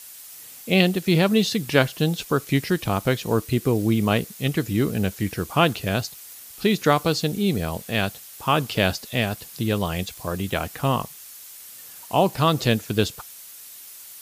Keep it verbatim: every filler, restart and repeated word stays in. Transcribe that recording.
And if you have any suggestions for future topics or people we might interview in a future podcast, please drop us an email at podcast at the alliance party dot com. All content for this